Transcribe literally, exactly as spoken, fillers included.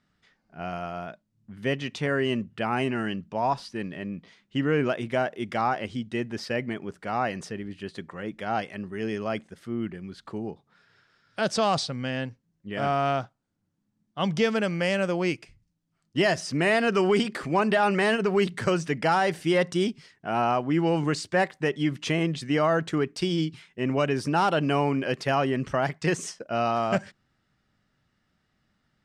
uh, vegetarian diner in Boston, and he really like he got it got he did the segment with Guy and said he was just a great guy and really liked the food and was cool. That's awesome, man. Yeah. Uh, I'm giving him man of the week. Yes, man of the week. One down man of the week goes to Guy Fieri. Uh, we will respect that you've changed the R to a T in what is not a known Italian practice. Uh,